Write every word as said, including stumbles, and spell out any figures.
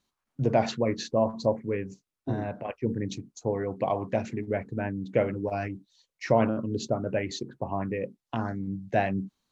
the best way to start off with uh, by jumping into a tutorial, but I would definitely recommend going away, trying to understand the basics behind it, and then